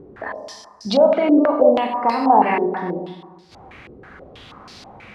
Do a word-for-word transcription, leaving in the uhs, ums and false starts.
Yo tengo una cámara aquí.